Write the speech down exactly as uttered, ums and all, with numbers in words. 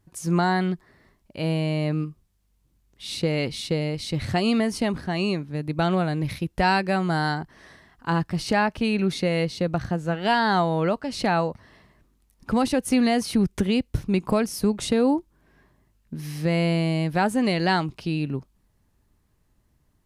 זמן ש, ש, שחיים איזשהם חיים, ודיברנו על הנחיתה גם הקשה כאילו ש, שבחזרה, או לא קשה, או כמו שיוצאים לאיזשהו טריפ מכל סוג שהוא, ו, ואז זה נעלם כאילו.